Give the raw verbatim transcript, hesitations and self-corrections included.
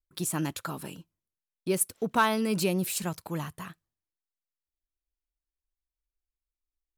saneczkowej. Jest upalny dzień w środku lata.